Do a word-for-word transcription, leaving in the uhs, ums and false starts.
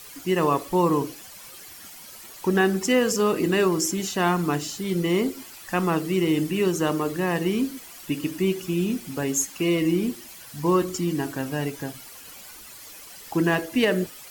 mpira wa polo. Kuna mchezo inayohusisha mashine kama vile mbio za magari, pikipiki, baiskeli, boti na kadhalika. Kuna pia